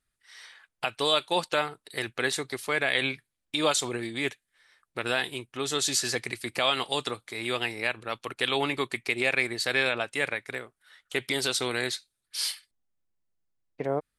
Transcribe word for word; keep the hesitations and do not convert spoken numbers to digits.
A toda costa, el precio que fuera, él iba a sobrevivir, ¿verdad? Incluso si se sacrificaban los otros que iban a llegar, ¿verdad? Porque lo único que quería regresar era la tierra, creo. ¿Qué piensas sobre eso?